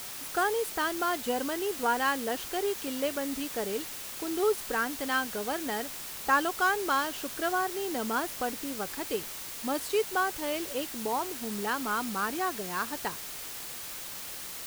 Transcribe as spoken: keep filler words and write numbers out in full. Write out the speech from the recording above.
અફઘાનિસ્તાનમાં જર્મની દ્વારા લશ્કરી કિલ્લેબંધી કરેલ કુન્દુઝ પ્રાંતના ગવર્નર તાલોકાનમાં શુક્રવારની નમાઝ પઢતી વખતે મસ્જિદમાં થયેલ એક બોમ્બ હુમલામાં માર્યા ગયા હતા.